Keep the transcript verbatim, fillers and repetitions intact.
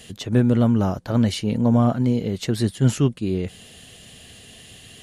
chebe melam la thangna shi ngoma ani chepse chunsu ki